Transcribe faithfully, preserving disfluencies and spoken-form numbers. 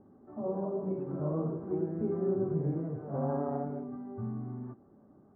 Hold me closely to his heart.